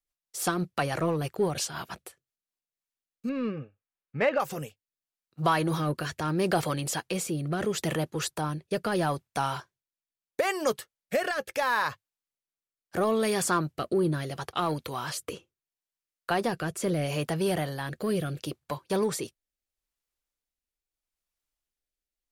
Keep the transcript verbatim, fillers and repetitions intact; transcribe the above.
Samppa ja Rolle kuorsaavat. Hmm, megafoni. Vainu haukahtaa megafoninsa esiin varusterepustaan ja kajauttaa. Pennut, herätkää! Rolle ja Samppa uinailevat autuaasti. Kaja katselee heitä vierellään Koironkippo ja Lusikka.